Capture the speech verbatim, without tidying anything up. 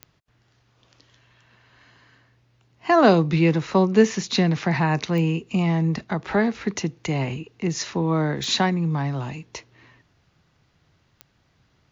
Hello, beautiful. This is Jennifer Hadley, and our prayer for today is for shining my light.